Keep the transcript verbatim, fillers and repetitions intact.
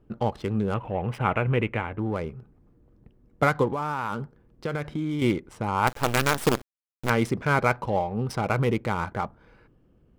ออกเฉียงเหนือของสหรัฐอเมริกาด้วยปรากฏว่าเจ้าหน้าที่สาธารณสุขในสิบห้ารัฐของสหรัฐอเมริกาครับ